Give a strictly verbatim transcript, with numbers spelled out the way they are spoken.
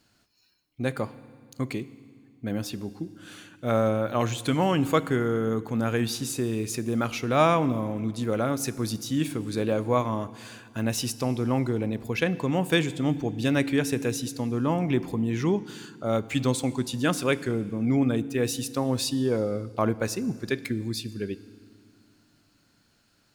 D'accord, OK. Bah, merci beaucoup. Heu, alors justement, une fois que qu'on a réussi ces ces démarches-là, on a on nous dit: «Voilà, c'est positif, vous allez avoir un un assistant de langue l'année prochaine». Comment on fait justement pour bien accueillir cet assistant de langue les premiers jours? Heu, puis dans son quotidien, c'est vrai que, bon, nous, on a été assistants aussi, heu, par le passé ou peut-être que vous aussi vous l'avez?